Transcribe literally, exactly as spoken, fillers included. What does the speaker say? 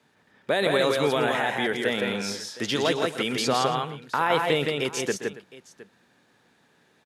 But anyway, but anyway let's, let's move on to happier things. things. Did you, Did like, you like the theme, theme song? song? I, I think, think it's, it's the... the